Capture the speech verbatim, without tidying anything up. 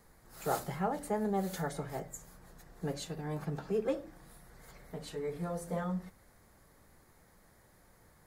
Drop the hallux and the metatarsal heads. Make sure they're in completely. Make sure your heel's down.